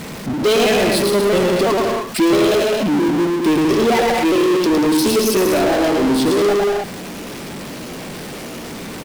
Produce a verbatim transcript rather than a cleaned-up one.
de en su momento que tendría que introducirse para la evolución de la